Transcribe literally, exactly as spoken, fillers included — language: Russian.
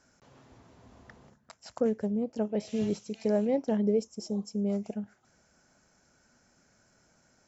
сколько метров в восьмидесяти километрах двести сантиметров